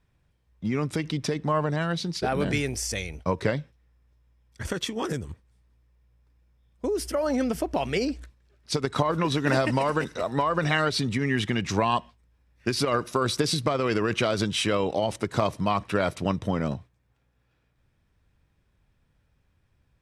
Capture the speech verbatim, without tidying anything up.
You don't think you'd take Marvin Harrison? That would there? be insane. Okay. I thought you wanted him. Who's throwing him the football? Me? So the Cardinals are going to have Marvin Marvin Harrison Junior is going to drop. This is our first. This is, by the way, the Rich Eisen Show off the cuff mock draft one point oh.